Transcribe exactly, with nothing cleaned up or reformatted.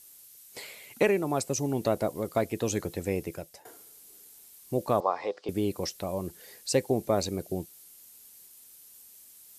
Erinomaista sunnuntaita kaikki tosikot ja veitikat. Mukava hetki viikosta on se, kun pääsemme kun